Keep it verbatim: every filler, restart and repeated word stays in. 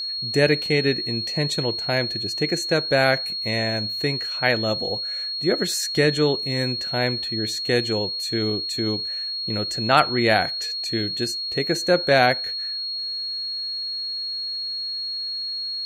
dedicated, intentional time to just take a step back and think high level. Do you ever schedule in time to your schedule to, to, you know, to not react, to just take a step back,